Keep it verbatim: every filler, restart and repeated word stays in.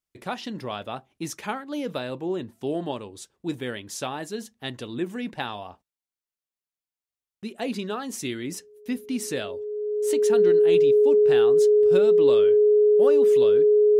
Percussion driver is currently available in four models with varying sizes and delivery power. The eighty-nine series fifty cell, six hundred eighty foot-pounds per blow, oil flow